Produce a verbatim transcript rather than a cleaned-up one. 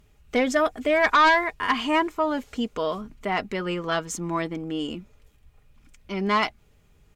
There's a, there are a handful of people that Billy loves more than me. And that